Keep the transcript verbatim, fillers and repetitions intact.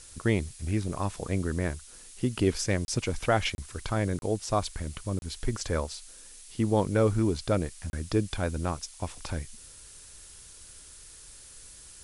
Green, and he's an awful angry man. He gave Sam such a thrashing for tying an old saucepan to one of his pig's tails. He won't know who has done it, and I did tie the knots awful tight.